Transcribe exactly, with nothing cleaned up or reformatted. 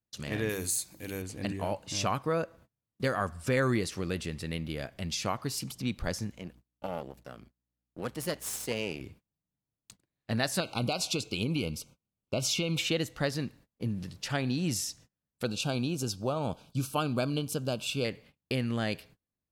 man. It is. It is. India. And all, yeah. chakra, there are various religions in India, and chakra seems to be present in all of them. What does that say? And that's not, and that's just the Indians. That same shit is present in the Chinese, for the Chinese as well. You find remnants of that shit in like